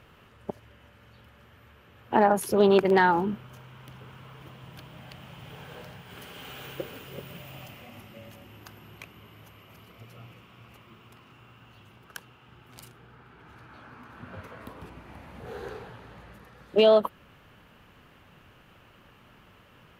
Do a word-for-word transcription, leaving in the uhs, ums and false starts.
What else do we need to know? Wheel of